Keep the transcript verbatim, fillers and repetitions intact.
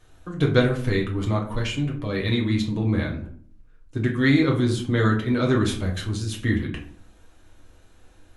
A better fate was not questioned by any reasonable man. The degree of his merit in other respects was disputed.